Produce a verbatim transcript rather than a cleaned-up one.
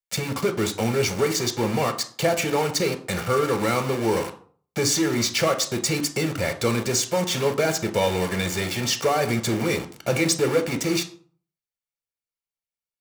Team Clippers owner's racist remarks captured on tape and heard around the world. The series charts the tape's impact on a dysfunctional basketball organization striving to win against their reputation.